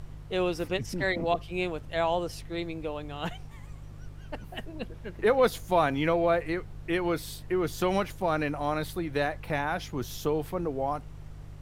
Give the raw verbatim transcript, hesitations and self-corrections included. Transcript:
it was a bit scary walking in with all the screaming going on. It was fun. You know what? It it was it was so much fun, and honestly, that cache was so fun to watch